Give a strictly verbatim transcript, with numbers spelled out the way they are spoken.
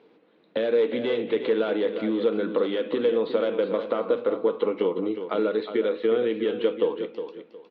Era evidente che l'aria chiusa nel proiettile non sarebbe bastata per quattro giorni alla respirazione dei viaggiatori.